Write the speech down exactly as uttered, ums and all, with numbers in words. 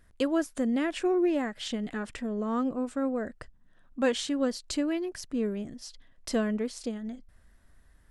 It was the natural reaction after long overwork, but she was too inexperienced to understand it.